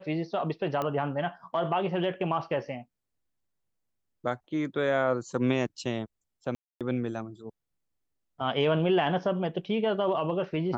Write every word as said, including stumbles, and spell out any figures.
Physics, तो अब इस पे ज्यादा ध्यान देना। और बाकी सब्जेक्ट के मार्क्स कैसे हैं? बाकी तो यार सब में अच्छे हैं, सब में मिला मुझे। हाँ, ए वन मिल रहा है ना सब में, तो ठीक है। तो अब अब अगर फिजिक्स